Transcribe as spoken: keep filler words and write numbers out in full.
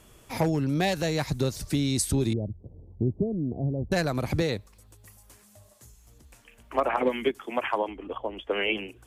حول ماذا يحدث في سوريا. وسام اهلا وسهلا، مرحبا. مرحبا بك ومرحبا بالاخوه المستمعين.